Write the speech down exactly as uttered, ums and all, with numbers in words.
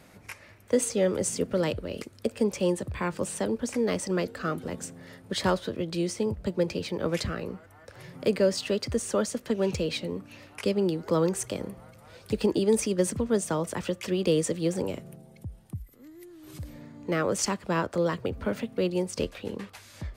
This serum is super lightweight. It contains a powerful seven percent niacinamide complex, which helps with reducing pigmentation over time. It goes straight to the source of pigmentation, giving you glowing skin. You can even see visible results after three days of using it. Now let's talk about the Lakme Perfect Radiance Day Cream.